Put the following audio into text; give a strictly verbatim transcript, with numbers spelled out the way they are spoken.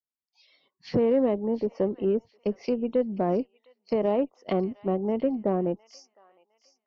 Ferrimagnetism is exhibited by ferrites and magnetic garnets.